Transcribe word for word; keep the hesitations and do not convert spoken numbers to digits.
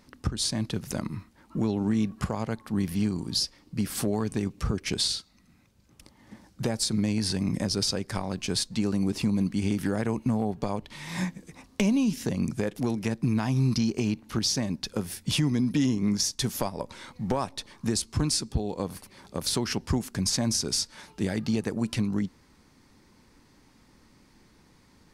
percent of them will read product reviews before they purchase. That's amazing as a psychologist dealing with human behavior. I don't know about anything that will get ninety-eight percent of human beings to follow. But this principle of, of social proof consensus, the idea that we can read